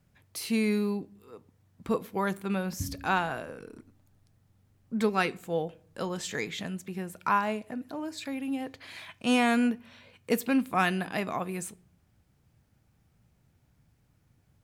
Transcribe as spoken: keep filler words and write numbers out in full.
to put forth the most uh, delightful illustrations because I am illustrating it. And it's been fun. I've obviously